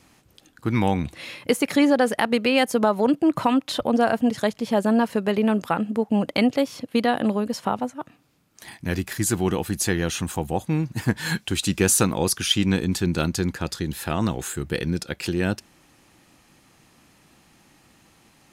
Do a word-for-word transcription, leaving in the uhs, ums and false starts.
Guten Morgen. Ist die Krise des R B B jetzt überwunden? Kommt unser öffentlich-rechtlicher Sender für Berlin und Brandenburg nun endlich wieder in ruhiges Fahrwasser? Ja, die Krise wurde offiziell ja schon vor Wochen durch die gestern ausgeschiedene Intendantin Katrin Fernau für beendet erklärt.